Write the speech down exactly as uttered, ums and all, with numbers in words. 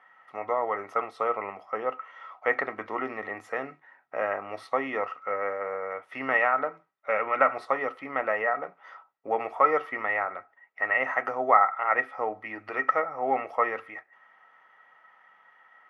في موضوع هو الإنسان مسيّر والّا مُخيّر، وهي كانت بتقول إن الإنسان آآ مسيّر آآ فيما يعلم آآ لأ مسيّر فيما لا يعلم، ومُخيّر فيما يعلم، يعني أي حاجة هو ع عارفها وبيدركها هو مُخيّر فيها.